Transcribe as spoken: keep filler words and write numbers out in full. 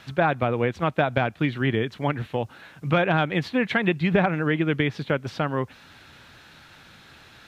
It's bad, by the way. It's not that bad. Please read it. It's wonderful. But um, instead of trying to do that on a regular basis throughout the summer,